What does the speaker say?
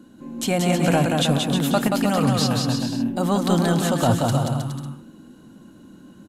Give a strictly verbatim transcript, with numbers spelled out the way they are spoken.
Tiene il braccio un pochettino rossa, avvolto nel fagotto.